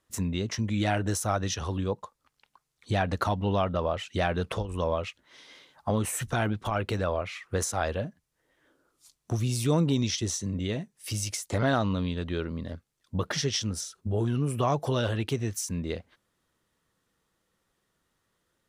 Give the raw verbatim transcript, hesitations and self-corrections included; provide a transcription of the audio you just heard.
diye. Çünkü yerde sadece halı yok. Yerde kablolar da var. Yerde toz da var. Ama süper bir parke de var vesaire. Bu vizyon genişlesin diye, fiziksel temel anlamıyla diyorum yine. Bakış açınız, boynunuz daha kolay hareket etsin diye.